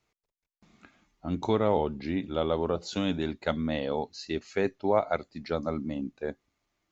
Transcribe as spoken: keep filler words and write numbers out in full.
Ancora oggi la lavorazione del cammeo si effettua artigianalmente.